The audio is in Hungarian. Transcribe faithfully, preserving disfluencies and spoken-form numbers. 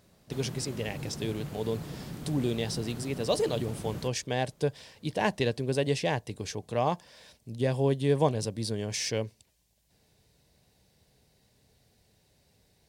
Aki szintén elkezdte őrült módon túllőni ezt az iksz gét. Ez azért nagyon fontos, mert itt áttérhetünk az egyes játékosokra, ugye, hogy van ez a bizonyos